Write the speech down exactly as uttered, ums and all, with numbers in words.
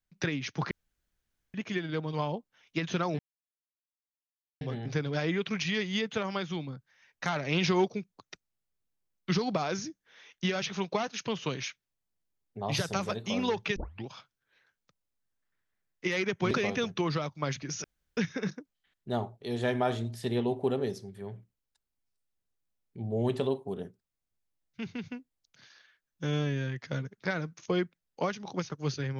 três, porque ele queria ler o manual e adicionar uma. Uhum. Entendeu? Aí outro dia ia adicionar mais uma. Cara, a gente jogou com o jogo base e eu acho que foram quatro expansões. Nossa, já tava enlouquecedor. E aí depois a gente tentou jogar com mais que isso. Não, eu já imagino que seria loucura mesmo, viu? Muita loucura. Ai, ai, cara. Cara, foi ótimo conversar com você, irmão.